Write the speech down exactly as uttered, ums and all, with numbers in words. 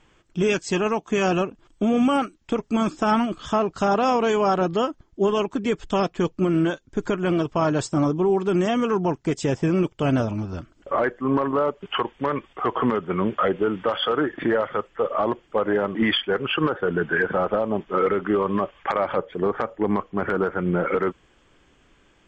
leksiyalar okuýarlar. Umuman Türkmenistan'ın halkara orayı varada olarky deputat hökmünü pikirleňiz paýlaşdyňyz. Bu urda nämeler bolup geçýär siziň nukdaýnaryňyzdan? Aýtylmalar Türkmen hökümetiniň aýdal daşary siýasatda alyp barýan işlerini şu meselede esasen regiona parahatçylygy saklamak meselesinde